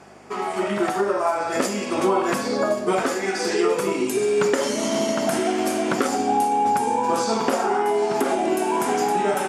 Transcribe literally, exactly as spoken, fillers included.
For you to realize that he's the one that's going to answer your need. But sometimes